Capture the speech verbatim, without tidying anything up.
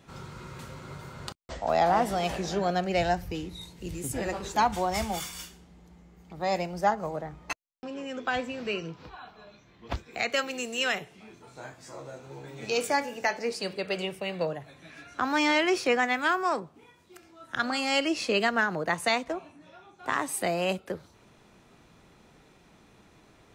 Olha a lasanha que Joana Mirella fez. E disse ela que está boa, né, amor? Veremos agora. O menininho do paizinho dele. É teu menininho, é? Tá com saudade do menino. E esse aqui que tá tristinho, porque o Pedrinho foi embora. Amanhã ele chega, né, meu amor? Amanhã ele chega, meu amor. Tá certo? Tá certo.